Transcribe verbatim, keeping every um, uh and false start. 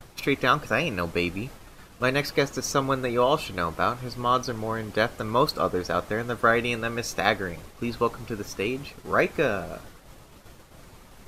Straight down, because I ain't no baby. My next guest is someone that you all should know about. His mods are more in-depth than most others out there, and the variety in them is staggering. Please welcome to the stage, Rika!